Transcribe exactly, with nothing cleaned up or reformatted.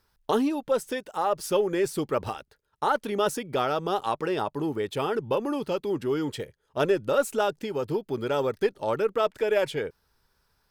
અહીં ઉપસ્થિત આપ સૌને સુપ્રભાત. આ ત્રિમાસિક ગાળામાં આપણે આપણું વેચાણ બમણું થતું જોયું છે અને દસ લાખથી વધુ પુનરાવર્તિત ઓર્ડર પ્રાપ્ત કર્યા છે.